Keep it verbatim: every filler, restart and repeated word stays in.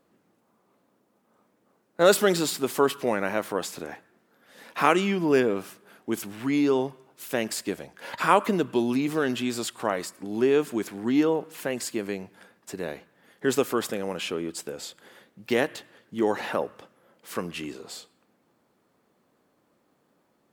Now this brings us to the first point I have for us today. How do you live with real thanksgiving? How can the believer in Jesus Christ live with real thanksgiving today? Here's the first thing I want to show you. It's this. Get your help from Jesus.